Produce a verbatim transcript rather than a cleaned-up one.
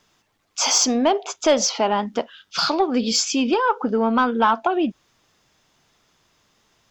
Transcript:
D tasemmamt d tazefrant, texleḍ deg-s tidi akked waman n leɛṭer i d-yekkren.